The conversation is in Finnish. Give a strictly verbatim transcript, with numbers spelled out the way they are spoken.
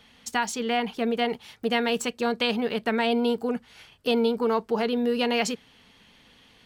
sitä silleen, ja miten, miten mä itsekin olen tehnyt, että mä en, niin kuin, en niin kuin ole puhelinmyyjänä ja sitten